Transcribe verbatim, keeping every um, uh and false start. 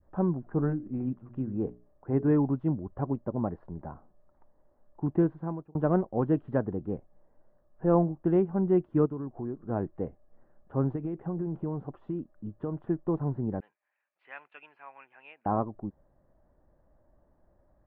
판 목표를 이루기 위해 궤도에 오르지 못하고 있다고 말했습니다. 구테르스 사무총장은 어제 기자들에게 회원국들의 현재 기여도를 고려할 때 전 세계의 평균 기온 섭씨 이 점 칠 도 상승이라는 재앙적인 상황을 향해 나아가고 있습니다.